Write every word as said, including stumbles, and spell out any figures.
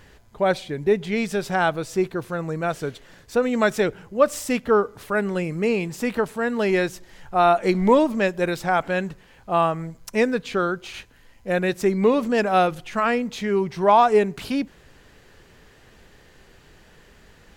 Question, did Jesus have a seeker-friendly message? Some of you might say, what's seeker-friendly mean? Seeker-friendly is uh, a movement that has happened um, in the church, and it's a movement of trying to draw in people